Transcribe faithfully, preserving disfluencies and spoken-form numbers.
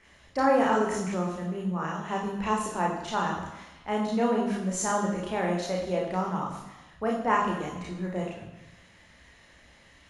Darya Alexandrovna, meanwhile, having pacified the child, and knowing from the sound of the carriage that he had gone off, went back again to her bedroom.